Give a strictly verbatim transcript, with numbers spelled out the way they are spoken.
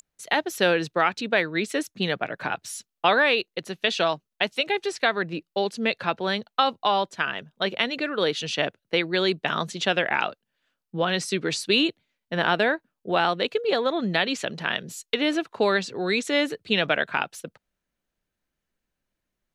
This episode is brought to you by Reese's Peanut Butter Cups. All right, it's official. I think I've discovered the ultimate coupling of all time. Like any good relationship, they really balance each other out. One is super sweet, and the other, well, they can be a little nutty sometimes. It is, of course, Reese's Peanut Butter Cups. The